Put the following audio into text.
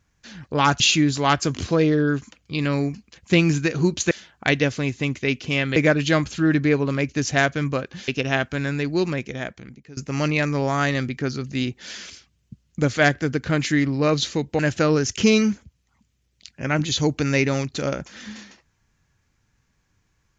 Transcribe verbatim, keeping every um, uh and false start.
lots of issues, lots of player, you know, things that hoops that I definitely think they can. They got to jump through to be able to make this happen, but make it happen, and they will make it happen because of the money on the line and because of the the fact that the country loves football. N F L is king, and I'm just hoping they don't uh,